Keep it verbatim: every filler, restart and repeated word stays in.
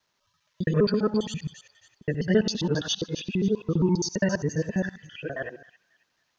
Il rejoint ensuite la direction d'architecture au ministère des Affaires culturelles.